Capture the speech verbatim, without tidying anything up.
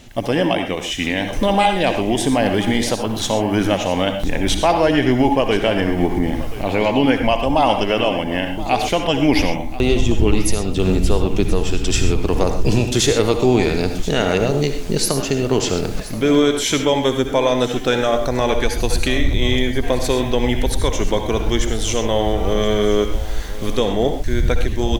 No to nie ma litości, nie? Normalnie autobusy mają być, miejsca są wyznaczone. Jak już spadła i nie wybuchła, to i tak nie wybuchnie. A że ładunek ma, to ma, no to wiadomo, nie? A sprzątnąć muszą. Jeździł policjant dzielnicowy, pytał się, czy się wyprowadza, czy się ewakuuje, nie? Nie, ja nie, nie stąd się nie ruszę, nie? Były trzy bomby wypalane tutaj na kanale Piastowskiej i wie pan co, dom mi podskoczył, bo akurat byliśmy z żoną yy, w domu. Takie było